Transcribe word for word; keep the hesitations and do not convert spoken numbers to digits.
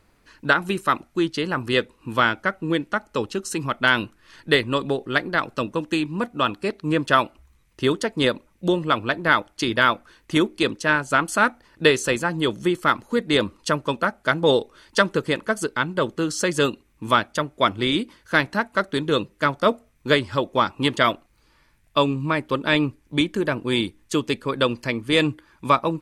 đã vi phạm quy chế làm việc và các nguyên tắc tổ chức sinh hoạt Đảng, để nội bộ lãnh đạo Tổng Công ty mất đoàn kết nghiêm trọng, thiếu trách nhiệm, buông lỏng lãnh đạo, chỉ đạo, thiếu kiểm tra, giám sát để xảy ra nhiều vi phạm khuyết điểm trong công tác cán bộ, trong thực hiện các dự án đầu tư xây dựng và trong quản lý, khai thác các tuyến đường cao tốc, gây hậu quả nghiêm trọng. Ông Mai Tuấn Anh, Bí thư Đảng ủy, Chủ tịch Hội đồng thành viên và ông